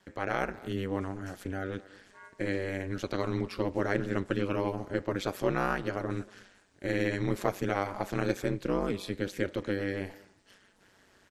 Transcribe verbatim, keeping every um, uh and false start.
parar y bueno, al final eh, nos atacaron mucho por ahí, nos dieron peligro eh, por esa zona, llegaron eh, muy fácil a, a zonas de centro y sí que es cierto que